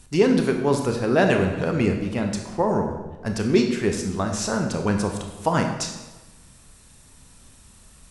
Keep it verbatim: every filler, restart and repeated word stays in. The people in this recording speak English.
The end of it was that Helena and Hermia began to quarrel, and Demetrius and Lysander went off to fight.